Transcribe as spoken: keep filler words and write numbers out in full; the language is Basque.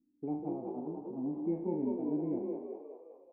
Plaza bat dugu Donostiako Benta Berri auzoan.